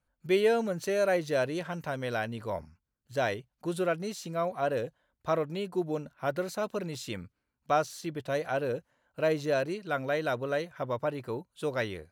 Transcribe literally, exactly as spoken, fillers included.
बेयो मोनसे रायजोआरि हान्था-मेला निगम जाय गुजरातनि सिङाव आरो भारतनि गुबुन हादोरसाफोरनिसिम बास सिबिथाय आरो रायजोआरि लांलाय-लाबोलाय हाबाफारिखौ जगायो।